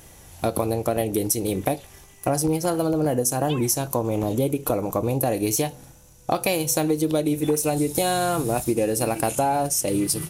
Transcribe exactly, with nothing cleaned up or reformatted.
konten-konten uh, Genshin Impact. Kalau misal teman-teman ada saran bisa komen aja di kolom komentar guys ya. Oke, sampai jumpa di video selanjutnya. Maaf bila ada salah kata. Saya Yusuf.